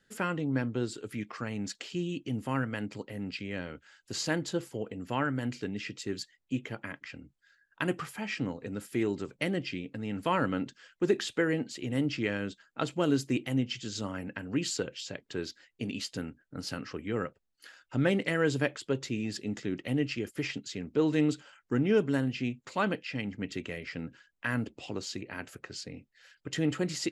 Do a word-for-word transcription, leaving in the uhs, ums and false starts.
founding members of Ukraine's key environmental N G O, the Center for Environmental Initiatives EcoAction, and a professional in the field of energy and the environment with experience in N G Os as well as the energy design and research sectors in Eastern and Central Europe. Her main areas of expertise include energy efficiency in buildings, renewable energy, climate change mitigation, and policy advocacy. Between twenty